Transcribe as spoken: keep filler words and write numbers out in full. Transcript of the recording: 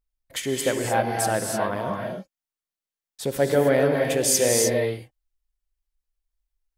textures that we have inside of Maya. So if I go in and just say